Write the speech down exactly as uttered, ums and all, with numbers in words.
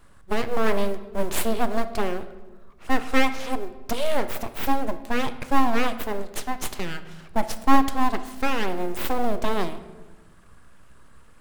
That morning, when she had looked out, Fur-Fur had danced at some of the bright glow lights on the church tower, which foretold a fine and sunny day.